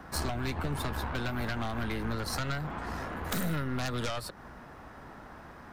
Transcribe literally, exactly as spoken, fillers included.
अस्सलाम वालेकुम। सबसे पहला मेरा नाम अली अहमद हसन है। मैं गुजरात